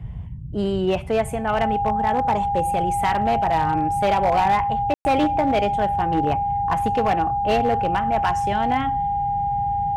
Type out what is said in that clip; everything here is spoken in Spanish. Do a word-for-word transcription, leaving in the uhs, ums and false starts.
y estoy haciendo ahora mi posgrado para especializarme, para um, ser abogada especialista en derecho de familia. Así que bueno, es lo que más me apasiona.